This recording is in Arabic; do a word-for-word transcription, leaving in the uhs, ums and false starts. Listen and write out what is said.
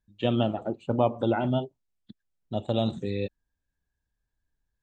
تجمع مع الشباب بالعمل مثلا في